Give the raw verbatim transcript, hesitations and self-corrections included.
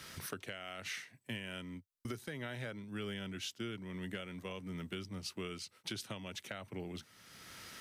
for cash. And the thing I hadn't really understood when we got involved in the business was just how much capital was